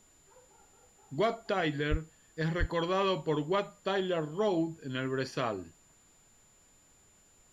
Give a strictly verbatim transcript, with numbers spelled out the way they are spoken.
Wat Tyler es recordado por Wat Tyler Road en el Brezal.